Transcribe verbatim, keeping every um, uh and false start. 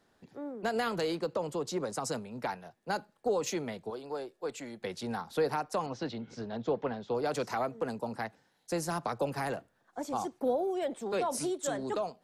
嗯，那那样的一个动作基本上是很敏感的。那过去美国因为畏惧于北京啊，所以他这种事情只能做不能说，要求台湾不能公开。这次他把它公开了，而且是国务院主动批准，主动